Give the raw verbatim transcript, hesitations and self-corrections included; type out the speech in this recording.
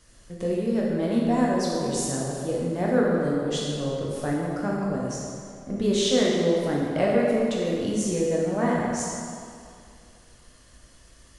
But though you have many battles with yourself, yet never relinquish the hope of final conquest, and be assured you will find every victory easier than the last.